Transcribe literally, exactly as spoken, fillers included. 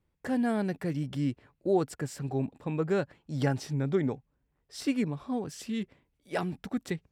ꯀꯅꯥꯅ ꯀꯔꯤꯒꯤ ꯑꯣꯠꯁꯀ ꯁꯪꯒꯣꯝ ꯑꯐꯝꯕꯒ ꯌꯥꯟꯁꯤꯟꯅꯗꯣꯏꯅꯣ? ꯁꯤꯒꯤ ꯃꯍꯥꯎ ꯑꯁꯤ ꯌꯥꯝ ꯇꯨꯀꯠꯆꯩ꯫